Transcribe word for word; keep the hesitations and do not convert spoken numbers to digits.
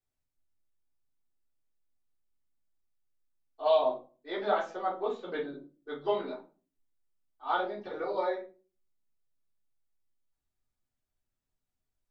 اه يبلع السمك، بص بال... بالجمله. عارف انت اللي هو ايه.